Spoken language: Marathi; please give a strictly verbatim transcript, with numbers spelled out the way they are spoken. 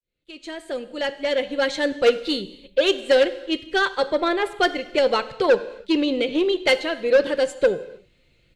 केच्या संकुलातल्या रहिवाशांपैकी एक जण इतका अपमानास्पदरित्या वागतो की मी नेहमी त्याच्या विरोधात असतो.